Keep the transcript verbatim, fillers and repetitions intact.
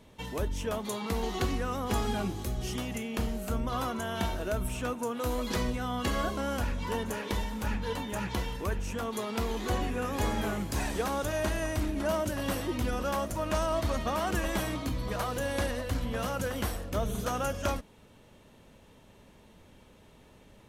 وچابون و بیانم شیرین زمانه رفشا گل و دیانه دلم بریم وچابون و بیانم یاره یاره یارا گلا بهاره یاره یاره نظر جم